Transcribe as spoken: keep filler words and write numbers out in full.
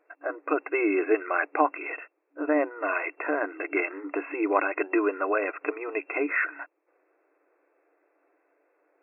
and put these in my pocket. Then I turned again to see what I could do in the way of communication.